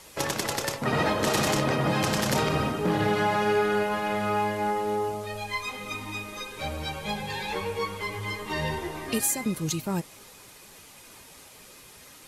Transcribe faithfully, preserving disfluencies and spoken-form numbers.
It's seven forty-five.